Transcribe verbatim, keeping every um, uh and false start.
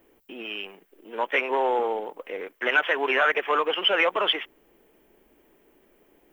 y no tengo eh, plena seguridad de qué fue lo que sucedió, pero sí